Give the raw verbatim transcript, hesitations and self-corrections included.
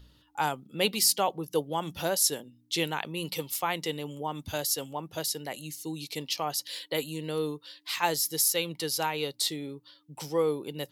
Um, maybe start with the one person. Do you know what I mean? Confiding in one person, one person that you feel you can trust, that you know has the same desire to grow in the